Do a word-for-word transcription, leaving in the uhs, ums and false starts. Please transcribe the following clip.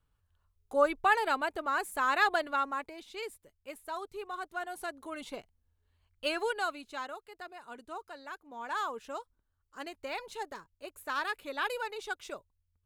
કોઈપણ રમતમાં સારા બનવા માટે શિસ્ત એ સૌથી મહત્ત્વનો સદ્ગુણ છે. એવું ન વિચારો કે તમે અડધો કલાક મોડા આવશો અને તેમ છતાં એક સારા ખેલાડી બની શકશો.